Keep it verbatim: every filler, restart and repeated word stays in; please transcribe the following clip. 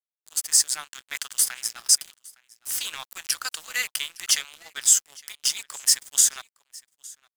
stesse usando il metodo Stanislavski, fino a quel giocatore che invece muove il suo P G come se fosse una